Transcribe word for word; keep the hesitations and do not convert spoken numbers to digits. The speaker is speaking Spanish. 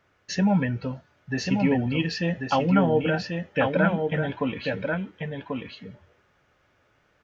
ese momento decidió momento, unirse decidió a una obra teatral, en, el colegio, teatral en el colegio.